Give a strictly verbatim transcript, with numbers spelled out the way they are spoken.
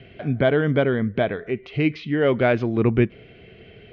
better and better and better. It takes Euro guys a little bit